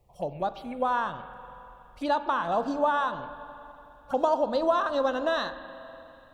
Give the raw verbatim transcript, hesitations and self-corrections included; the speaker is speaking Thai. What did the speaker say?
ผมว่าพี่ว่างพี่รับปากแล้วพี่ว่างผมบอกผมไม่ว่างไงวันนั้นน่ะ